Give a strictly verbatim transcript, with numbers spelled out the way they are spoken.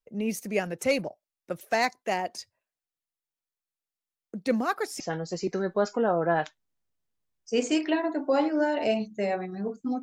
needs to be on the table. The fact that democracy. No sé si tú me puedes colaborar. Sí, sí, claro, te puedo ayudar. Este, a mí me gusta mucho.